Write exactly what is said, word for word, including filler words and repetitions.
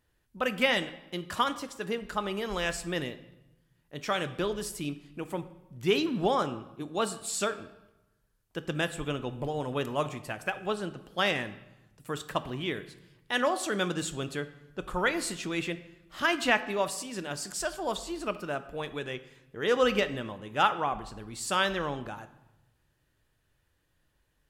But again, in context of him coming in last minute and trying to build his team, you know, from day one, it wasn't certain that the Mets were going to go blowing away the luxury tax. That wasn't the plan the first couple of years. And also remember this winter, the Correa situation hijacked the offseason, a successful offseason up to that point where they, they were able to get Nimmo. They got Robertson. They re-signed their own guy.